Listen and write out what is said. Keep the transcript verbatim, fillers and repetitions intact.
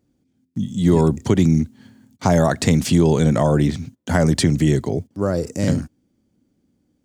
you're yeah. putting higher octane fuel in an already highly tuned vehicle. Right. And yeah.